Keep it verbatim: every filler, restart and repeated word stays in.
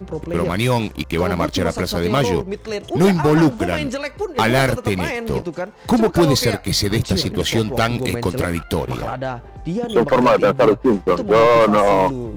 Cromañón y que van a marchar a Plaza de Mayo no involucran al arte en esto. ¿Cómo puede ser que se dé esta situación tan eh, contradictoria? Son formas de pensar distintas. Yo no,